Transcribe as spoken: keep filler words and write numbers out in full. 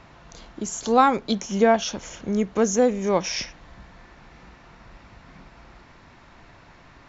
ислам итляшев не позовешь